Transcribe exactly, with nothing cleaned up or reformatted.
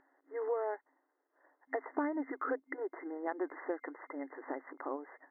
You were as fine as you could be to me under the circumstances, I suppose.